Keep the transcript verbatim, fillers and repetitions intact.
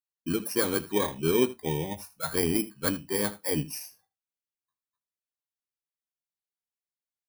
l'Observatoire de Haute-Provence par Eric Walter Elst.